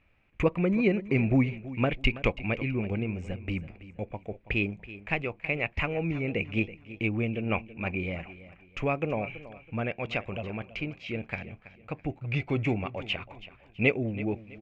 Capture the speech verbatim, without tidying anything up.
Twak manyien e mbui mar TikTok ma iluongo ni Mzabibu okwako piny ka jo Kenya tang'o miendegi e wendno magihero. Twagno mane ochako ndalo matin chien kanyo kapok giko juma ochako ne owuok